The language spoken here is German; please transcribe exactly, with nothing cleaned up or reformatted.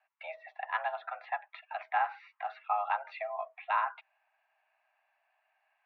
Dies ist ein anderes Konzept als das, das Frau Randzio-Plath